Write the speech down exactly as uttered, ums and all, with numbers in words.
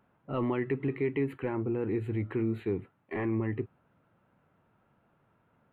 A multiplicative scrambler is recursive, and multiplicative